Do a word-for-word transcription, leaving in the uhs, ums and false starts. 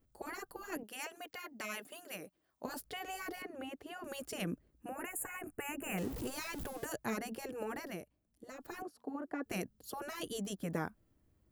ᱠᱚᱲᱟ ᱠᱚᱣᱟᱜ ᱜᱮᱞ ᱢᱤᱴᱟᱨ ᱰᱟᱭᱵᱷᱤᱝ ᱨᱮ ᱚᱥᱴᱨᱮᱞᱤᱭᱟ ᱨᱮᱱ ᱢᱮᱛᱷᱤᱭᱩ ᱢᱤᱪᱮᱢ ᱢᱚᱬᱮ ᱥᱟᱭ ᱯᱮ ᱜᱮᱞ ᱮᱭᱟᱭ ᱴᱩᱰᱟᱹᱜ ᱟᱨᱮ ᱜᱮᱞ ᱢᱚᱬᱮ ᱨᱮ ᱞᱟᱯᱷᱟᱝ ᱥᱠᱳᱨ ᱠᱟᱛᱮᱫ ᱥᱚᱱᱟᱭ ᱤᱫᱤ ᱠᱮᱫᱟ ᱾